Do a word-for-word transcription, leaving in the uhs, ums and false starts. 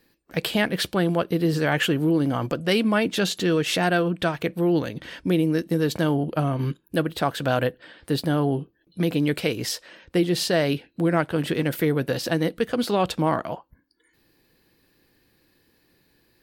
I can't explain what it is they're actually ruling on, but they might just do a shadow docket ruling, meaning that there's no, um, nobody talks about it. There's no making your case. They just say, we're not going to interfere with this. And it becomes law tomorrow.